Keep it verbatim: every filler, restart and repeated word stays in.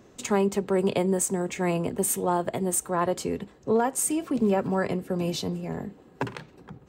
trying to bring in this nurturing, this love, and this gratitude. Let's see if we can get more information here.